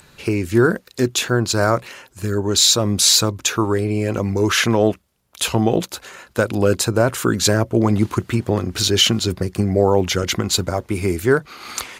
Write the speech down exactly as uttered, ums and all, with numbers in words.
behavior. It turns out there was some subterranean emotional tumult that led to that. For example, when you put people in positions of making moral judgments about behavior,